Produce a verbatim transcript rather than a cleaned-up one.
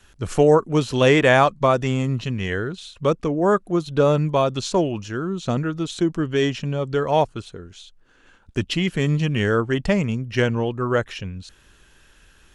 The fort was laid out by the engineers, but the work was done by the soldiers under the supervision of their officers, the chief engineer retaining general directions.